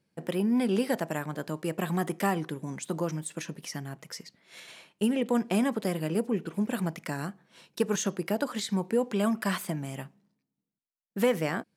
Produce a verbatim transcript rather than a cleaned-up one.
Πριν είναι λίγα τα πράγματα τα οποία πραγματικά λειτουργούν στον κόσμο της προσωπικής ανάπτυξης. Είναι λοιπόν ένα από τα εργαλεία που λειτουργούν πραγματικά και προσωπικά το χρησιμοποιώ πλέον κάθε μέρα. Βέβαια,